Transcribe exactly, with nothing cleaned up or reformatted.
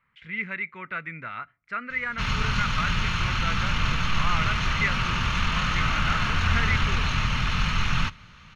ಶ್ರೀಹರಿಕೋಟಾದಿಂದ ಚಂದ್ರಯಾನ ಮೂರನ್ನ ಹಾರಿಸಿ ನೋಡಿದಾಗ ಬಹಳ ಖುಷಿ ಆಯ್ತು.